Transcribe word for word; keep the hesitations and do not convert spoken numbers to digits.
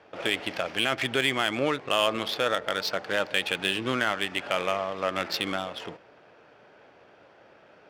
echitabil. Ne-am fi dorit mai mult la atmosfera care s-a creat aici, deci nu ne-am ridicat la, la înălțimea sub.